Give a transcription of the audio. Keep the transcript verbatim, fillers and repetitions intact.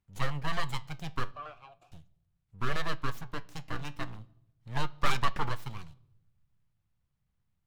ଜଙ୍ଗଲ ଯେତିକି ପେପାଳ ହେଉଥାଏ, ବେଳରେ ପଶୁପକ୍ଷୀ କେହି କେହି ଲୋପ ପାଇବାକୁ ବସିଲେଣି।